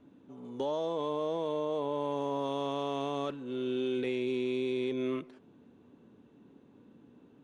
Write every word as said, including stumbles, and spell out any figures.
الضالين